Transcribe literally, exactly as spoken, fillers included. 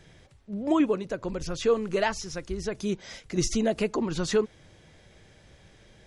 Muy bonita conversación, gracias a quien dice aquí, Cristina, qué conversación.